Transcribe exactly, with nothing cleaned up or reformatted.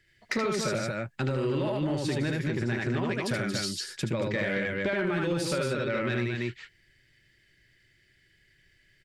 closer and a lot more significant in economic terms to Bulgaria. Bear in mind also that there are many